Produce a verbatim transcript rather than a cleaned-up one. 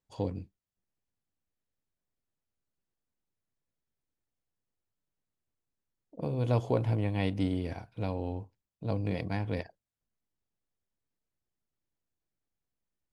คนเออเราควรทำยังไงดีอ่ะเราเราเหนื่อยมากเลยอ่ะ